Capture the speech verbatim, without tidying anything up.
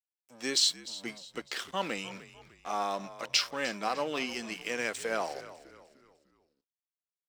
this be becoming um, a trend, not only in the N F L,